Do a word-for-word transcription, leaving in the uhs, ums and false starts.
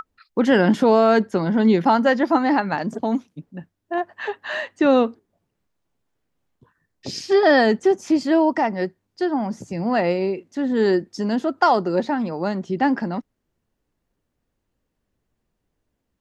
我只能说，怎么说，女方在这方面还蛮聪明的，就是就其实我感觉这种行为就是只能说道德上有问题，但可能